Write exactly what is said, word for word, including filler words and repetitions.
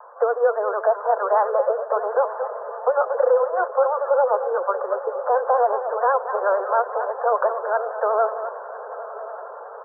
Estudio de Eurocasa Rural en Toledo. Bueno, reunidos por un solo motivo, porque les encanta la lectura, pero además en esta ocasión todos